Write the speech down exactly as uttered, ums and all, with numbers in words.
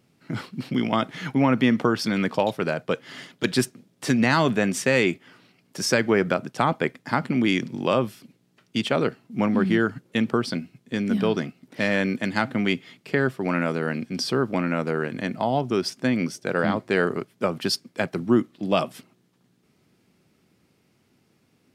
we want we want to be in person in the call for that. But but just to now then say, to segue about the topic, how can we love each other when we're mm-hmm. here in person in the yeah. building? And and how can we care for one another and, and serve one another and, and all of those things that are mm-hmm. out there of just at the root, love.